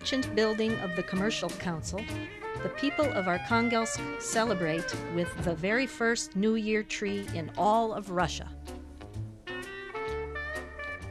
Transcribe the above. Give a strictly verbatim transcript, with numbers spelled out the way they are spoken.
ancient building of the Commercial Council, the people of Arkhangelsk celebrate with the very first New Year tree in all of Russia.